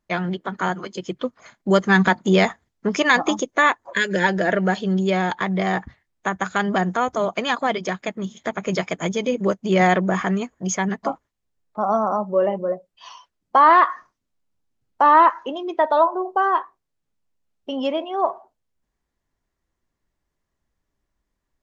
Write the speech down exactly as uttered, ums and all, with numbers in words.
yang di pangkalan ojek itu buat ngangkat dia. Mungkin nanti Heeh. kita agak-agak rebahin dia ada tatakan bantal atau ini aku ada jaket nih. Kita pakai jaket aja deh buat dia rebahannya di sana tuh. Heeh, heeh, boleh, boleh. Pak, Pak, ini minta tolong dong, Pak. Pinggirin yuk.